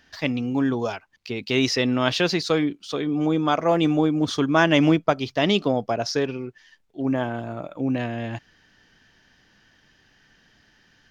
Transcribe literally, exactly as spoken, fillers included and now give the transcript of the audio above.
en ningún lugar. Que, que dice, en Nueva Jersey soy, soy muy marrón y muy musulmana y muy pakistaní como para ser una... una